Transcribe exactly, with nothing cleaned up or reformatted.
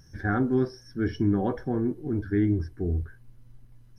Fernbus zwischen Nordhorn und Regensburg.